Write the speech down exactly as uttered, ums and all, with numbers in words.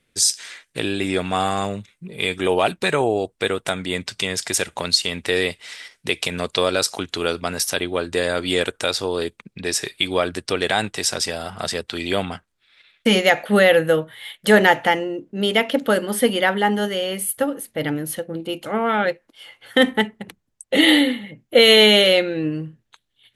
es el idioma eh, global, pero, pero también tú tienes que ser consciente de, de que no todas las culturas van a estar igual de abiertas o de, de ser igual de tolerantes hacia, hacia tu idioma. Sí, de acuerdo. Jonathan, mira que podemos seguir hablando de esto. Espérame un segundito. Ay. Em,